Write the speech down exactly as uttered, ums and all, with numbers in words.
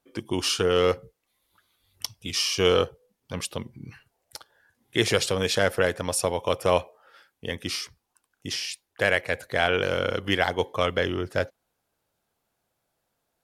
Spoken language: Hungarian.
tipikus uh, kis, uh, nem is tudom, késő este van, és elfelejtem a szavakat, a ilyen kis, kis tereket kell uh, virágokkal beültetni.